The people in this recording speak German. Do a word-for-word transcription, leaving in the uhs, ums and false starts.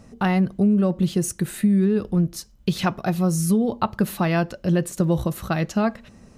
ein unglaubliches Gefühl und ich habe einfach so abgefeiert letzte Woche Freitag.